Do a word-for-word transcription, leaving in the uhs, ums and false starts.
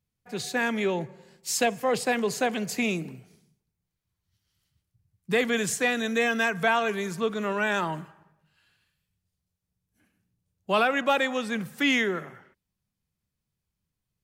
To Samuel, First Samuel seventeen. David is standing there in that valley and he's looking around. While everybody was in fear,